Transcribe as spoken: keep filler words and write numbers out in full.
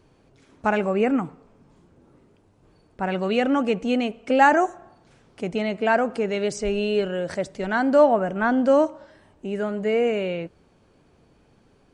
Para el gobierno. Para el gobierno que tiene claro, que tiene claro que debe seguir gestionando, gobernando y donde